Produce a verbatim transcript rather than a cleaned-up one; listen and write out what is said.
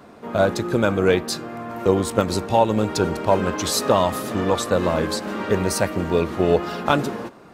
uh, to commemorate those members of Parliament and parliamentary staff who lost their lives in the Second World War. And